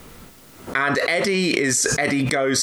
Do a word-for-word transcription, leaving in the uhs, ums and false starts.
And Eddie is Eddie goes